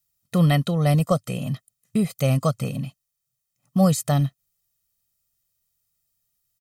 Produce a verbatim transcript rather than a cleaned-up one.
Tunnen tulleeni kotiin, yhteen kotiini. Muistan,